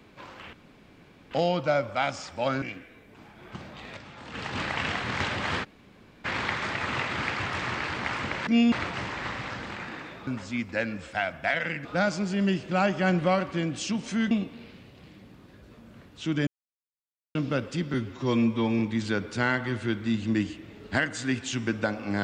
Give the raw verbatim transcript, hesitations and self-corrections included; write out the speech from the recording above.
Oder was wollen? Sie denn verbergen? Lassen Sie mich gleich ein Wort hinzufügen zu den Sympathiebekundungen dieser Tage, für die ich mich herzlich zu bedanken habe.